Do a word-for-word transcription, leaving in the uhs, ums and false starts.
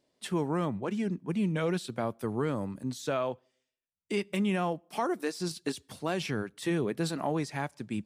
to a room? What do you what do you notice about the room? And so, it, and you know, part of this is is pleasure too. It doesn't always have to be